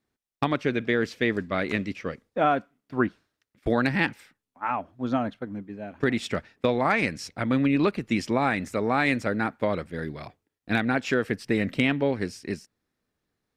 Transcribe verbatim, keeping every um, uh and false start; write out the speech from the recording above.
How much are the Bears favored by in Detroit? Uh, three. Four and a half. Wow. Was not expecting to be that high. Pretty strong. The Lions, I mean, when you look at these lines, the Lions are not thought of very well. And I'm not sure if it's Dan Campbell, his his